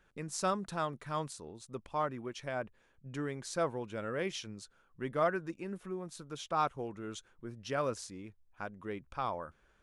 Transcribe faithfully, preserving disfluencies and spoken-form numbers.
In some town councils, the party which had, during several generations, regarded the influence of the stadtholders with jealousy had great power.